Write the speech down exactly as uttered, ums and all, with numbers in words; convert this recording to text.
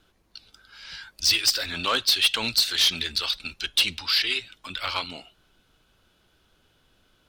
Sie ist eine Neuzüchtung zwischen den Sorten Petit Bouschet und Aramon.